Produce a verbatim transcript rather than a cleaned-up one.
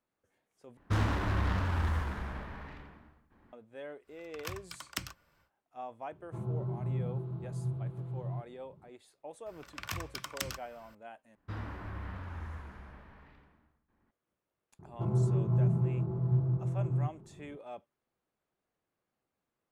So uh, there is uh, Viper four audio. Yes, Viper four audio. I also have a full tutorial guide on that. And um, so definitely a fun drum to uh,